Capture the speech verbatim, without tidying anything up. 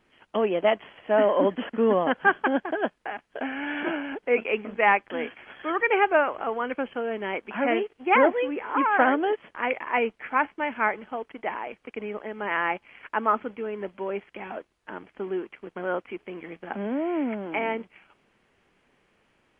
Oh, yeah, that's so old school. Exactly. But we're going to have a, a wonderful show tonight because, are we? Yes, really? we are. You promise? I, I cross my heart and hope to die, stick a needle in my eye. I'm also doing the Boy Scout um, salute with my little two fingers up. Mm. And